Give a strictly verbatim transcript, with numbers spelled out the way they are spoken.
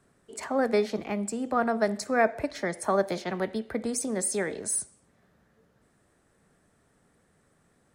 Television and De Bonaventura Pictures Television would be producing the series.